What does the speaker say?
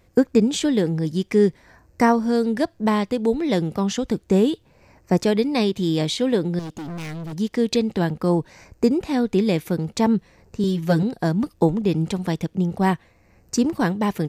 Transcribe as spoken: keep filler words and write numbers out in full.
ước tính số lượng người di cư cao hơn gấp ba tới bốn lần con số thực tế. Và cho đến nay thì số lượng người tị nạn và di cư trên toàn cầu tính theo tỷ lệ phần trăm thì vẫn ở mức ổn định trong vài thập niên qua, chiếm khoảng ba phần